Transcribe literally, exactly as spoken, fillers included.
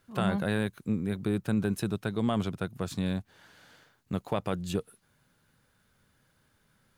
Tak, Ona... a ja jak, jakby tendencję do tego mam, żeby tak właśnie no kłapać... Dzio-